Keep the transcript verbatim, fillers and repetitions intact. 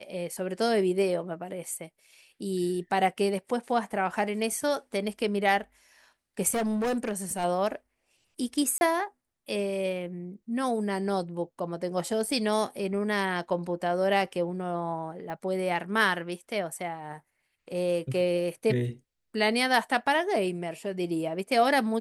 eh, sobre todo de video, me parece. Y para que después puedas trabajar en eso, tenés que mirar que sea un buen procesador y quizá eh, no una notebook como tengo yo, sino en una computadora que uno la puede armar, ¿viste? O sea, eh, que esté Ok. planeada hasta para gamer, yo diría, ¿viste? Ahora